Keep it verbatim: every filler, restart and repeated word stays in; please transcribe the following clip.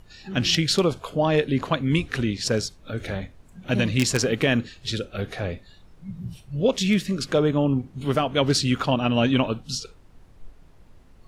Mm-hmm. And she sort of quietly, quite meekly says, okay. And then he says it again, and she's like, okay. What do you think's going on without, obviously you can't analyse, you're not a